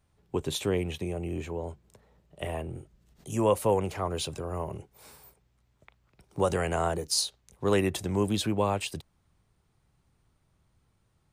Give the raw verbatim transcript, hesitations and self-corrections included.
with the strange, the unusual, and U F O encounters of their own. Whether or not it's related to the movies we watch, the